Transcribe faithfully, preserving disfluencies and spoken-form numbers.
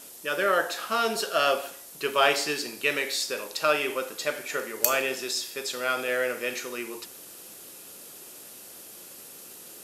Now there are tons of devices and gimmicks that'll tell you what the temperature of your wine is. This fits around there and eventually will